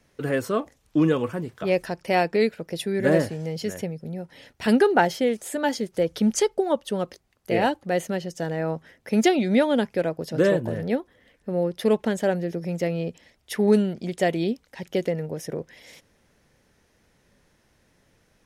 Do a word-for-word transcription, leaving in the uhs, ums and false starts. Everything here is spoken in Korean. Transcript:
해서 운영을 하니까. 예, 각 대학을 그렇게 조율을 네. 할 수 있는 시스템이군요. 네. 방금 말씀하실 때 김책공업종합대학 네. 말씀하셨잖아요. 굉장히 유명한 학교라고 저 네, 들었거든요. 네. 뭐 졸업한 사람들도 굉장히 좋은 일자리 갖게 되는 곳으로.